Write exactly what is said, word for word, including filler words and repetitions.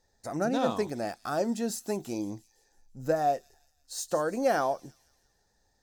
I'm not no. even thinking that. I'm just thinking that starting out,